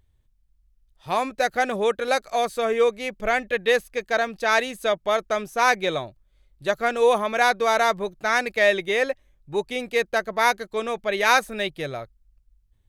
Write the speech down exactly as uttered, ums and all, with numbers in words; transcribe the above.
हम तखन होटलक असहयोगी फ्रंट डेस्क कर्मचारीसभ पर तमसा गेलहुँ जखन ओ हमरा द्वारा भुगतान कयल गेल बुकिंगकेँ तकबाक कोनो प्रयास नहि केलक।